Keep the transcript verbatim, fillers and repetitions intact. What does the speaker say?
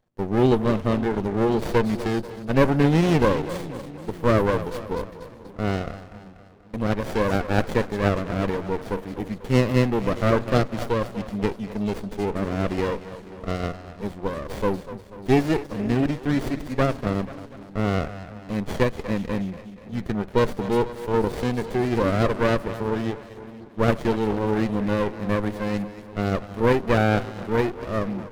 the rule of one hundred or the rule of seventy-two. I never knew any of those before I wrote this book. Uh, and like I said, I, I checked it out on audiobook. So if you, if you can't handle the hard copy stuff, you can get you can listen to it on audio uh, as well. So visit annuity three sixty dot com uh, and check and and you can request the book, so it'll send it to you or autograph it for you. Write you a little little note and everything. Uh, great guy, great um,